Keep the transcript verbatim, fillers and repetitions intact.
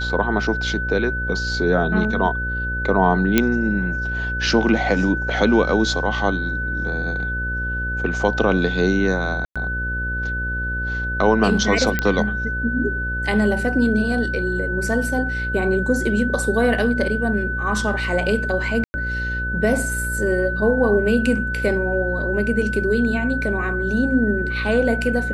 الصراحة ما شفتش التالت، بس يعني كانوا ع- كانوا عاملين شغل حلو حلو قوي صراحة. ال- في الفترة اللي هي أول ما انت عارف، المسلسل انا طلع. لفتني انا لفتني ان هي ال- ال- المسلسل، يعني الجزء بيبقى صغير قوي، تقريبا عشر حلقات او حاجة. بس هو وماجد كانوا وماجد الكدواني يعني كانوا عاملين حالة كده في